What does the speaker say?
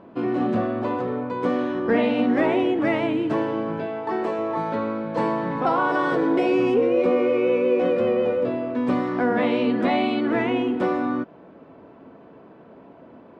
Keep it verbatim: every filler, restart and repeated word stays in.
Rain, rain, rain, fall on me. Rain, rain, rain.